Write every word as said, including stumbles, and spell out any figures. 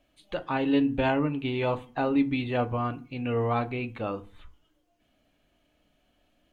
The island barangay of Ali Bijaban in Oragay Gulf.